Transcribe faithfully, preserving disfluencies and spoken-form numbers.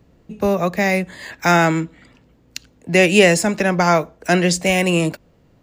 people, okay? Um, there, yeah, something about understanding and